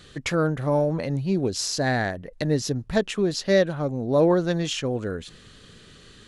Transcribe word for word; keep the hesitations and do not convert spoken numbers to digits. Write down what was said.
returned home, and he was sad, and his impetuous head hung lower than his shoulders.